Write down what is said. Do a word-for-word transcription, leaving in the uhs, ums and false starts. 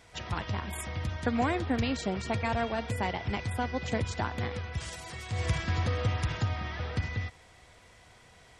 podcast. For more information, check out our website at next level church dot net.